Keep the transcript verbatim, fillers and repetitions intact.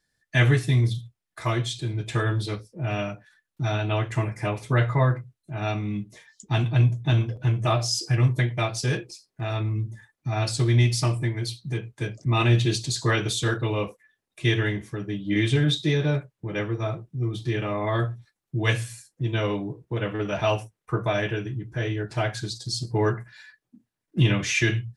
everything's couched in the terms of uh, an electronic health record. Um, and, and, and, and that's, I don't think that's it. Um, uh, so we need something that's, that, that manages to square the circle of catering for the user's data, whatever that those data are, with, you know, whatever the health provider that you pay your taxes to support, you know, should